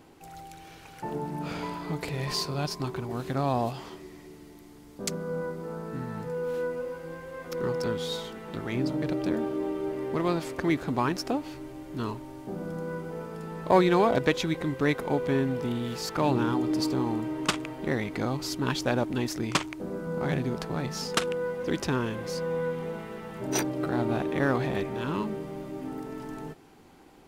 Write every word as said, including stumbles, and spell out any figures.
Okay, so that's not going to work at all. Hmm. I don't know if there's the rains will get up there. What about if, can we combine stuff? No. Oh, you know what? I bet you we can break open the skull now with the stone. There you go. Smash that up nicely. Oh, I gotta do it twice. Three times. Grab that arrowhead now.